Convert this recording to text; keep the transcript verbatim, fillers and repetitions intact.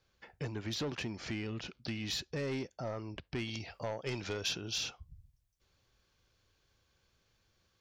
In the resulting field, these A and B are inverses.